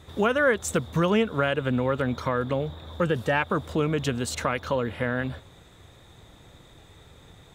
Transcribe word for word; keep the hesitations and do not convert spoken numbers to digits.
Whether it's the brilliant red of a northern cardinal or the dapper plumage of this tricolored heron,